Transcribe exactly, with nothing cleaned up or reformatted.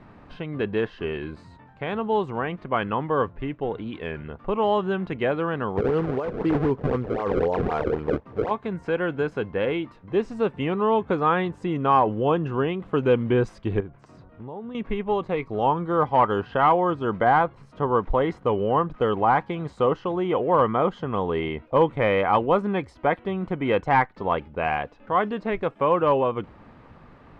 Washing the dishes. Cannibals ranked by number of people eaten. Put all of them together in a room, let's see who comes out alive. Y'all consider this a date? This is a funeral cause I ain't seen not one drink for them biscuits. Lonely people take longer, hotter showers or baths to replace the warmth they're lacking socially or emotionally. Okay, I wasn't expecting to be attacked like that. Tried to take a photo of a